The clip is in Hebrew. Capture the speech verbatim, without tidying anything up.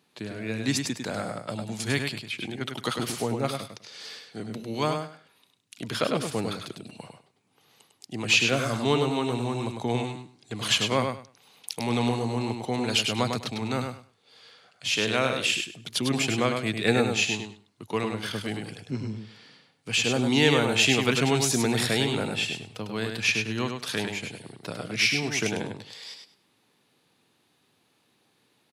הריאליסטית המובהקת, שנראית כל כך מפוענחת וברורה, היא בכלל לא מפוענחת וברורה. היא משאירה המון המון המון מקום למחשבה, המון המון המון מקום להשלמת התמונה. השאלה, בצורים של מרקריד אין אנשים בכל המרחבים האלה. והשאלה מי הם האנשים, אבל יש המון סימני חיים לאנשים. אתה רואה את השאריות חיים שלהם, את הרשימו שלהם.